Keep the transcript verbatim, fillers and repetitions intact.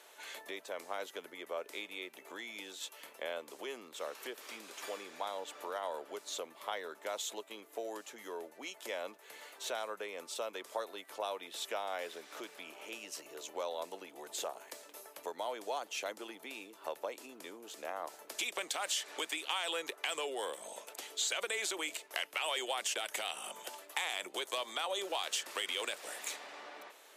Daytime high is going to be about eighty-eight degrees, and the winds are fifteen to twenty miles per hour with some higher gusts. Looking forward to your weekend, Saturday and Sunday, partly cloudy skies and could be hazy as well on the leeward side. For Maui Watch, I'm Billy V, Hawaii News Now. Keep in touch with the island and the world. Seven days a week at Maui Watch dot com and with the Maui Watch Radio Network.